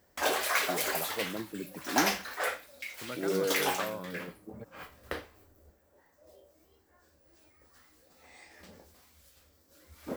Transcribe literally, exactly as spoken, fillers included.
على حسب ما انتوا متفقين في مكان مفتوح. اه